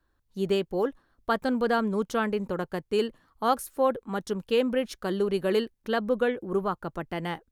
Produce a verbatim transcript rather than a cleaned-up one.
இதேபோல், பத்தொன்பதாம் நூற்றாண்டின் தொடக்கத்தில் ஆக்ஸ்போர்டு மற்றும் கேம்பிரிட்ஜ் கல்லூரிகளில் கிளப்புகள் உருவாக்கப்பட்டன.